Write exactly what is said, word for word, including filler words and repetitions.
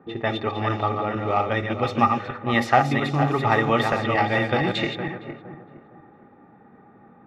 છતાં મિત્રો હવામાન વિભાગ દ્વારા આગાહી દિવસમાં અહીંયા સાત દિવસમાં મિત્રો ભારે વરસાદની આગાહી કરી છે।